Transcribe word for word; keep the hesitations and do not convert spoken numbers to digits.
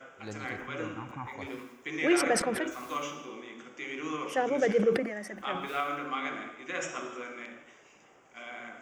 La nicotine dans un corps, quoi. Oui, c'est parce qu'en fait le cerveau va développer des récepteurs.